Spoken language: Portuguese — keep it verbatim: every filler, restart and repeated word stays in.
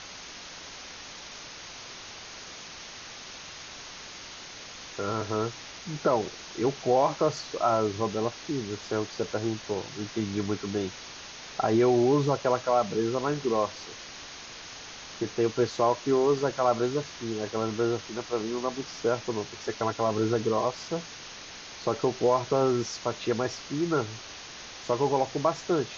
Aham. Então, eu corto as, as rodelas finas, se é o que você perguntou. Não entendi muito bem. Aí eu uso aquela calabresa mais grossa. Que tem o pessoal que usa a calabresa fina. A calabresa fina pra mim não dá muito certo, não. Tem que ser aquela calabresa grossa. Só que eu corto as fatias mais finas. Só que eu coloco bastante.